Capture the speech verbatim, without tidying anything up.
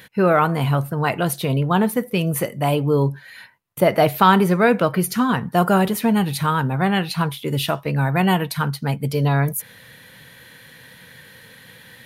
who are on their health and weight loss journey, one of the things that they will that they find is a roadblock is time. They'll go, I just ran out of time. I ran out of time to do the shopping, or I ran out of time to make the dinner. And